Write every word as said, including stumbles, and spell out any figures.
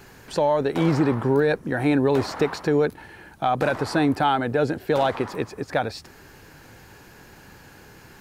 are. They're easy to grip. Your hand really sticks to it, uh, but at the same time, it doesn't feel like it's it's it's got a